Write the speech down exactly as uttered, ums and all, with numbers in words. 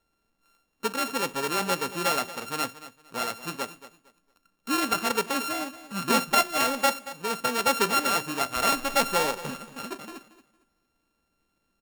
¿Qué precio le podríamos decir a las personas o a las chicas? ¿Quieres bajar de peso? De España, de España, dos semanas y bajarás de peso.